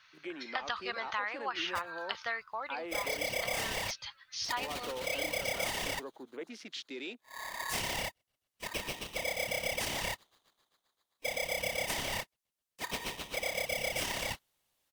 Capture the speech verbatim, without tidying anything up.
The documentary was shot as the recording process and released simultaneously. V roku dvetisícštyri